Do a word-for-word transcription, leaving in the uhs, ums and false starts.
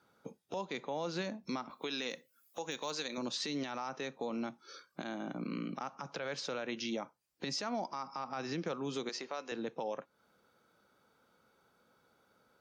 poche cose, ma quelle poche cose vengono segnalate con ehm, a, attraverso la regia. Pensiamo a, a, ad esempio all'uso che si fa delle porte.